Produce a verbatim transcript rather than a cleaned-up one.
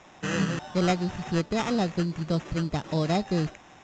de las diecisiete a las veintidós treinta horas de